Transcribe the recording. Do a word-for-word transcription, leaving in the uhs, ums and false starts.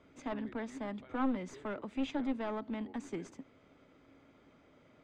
seven percent promise for official development assistance.